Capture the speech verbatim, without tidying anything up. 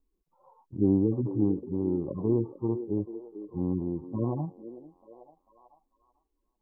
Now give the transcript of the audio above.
بيواجه ال- القضية في صورة إيه؟ إن الطلبة